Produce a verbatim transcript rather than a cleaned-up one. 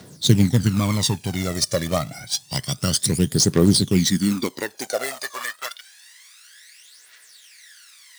Según confirmaron las autoridades talibanas, la catástrofe que se produce coincidiendo prácticamente con el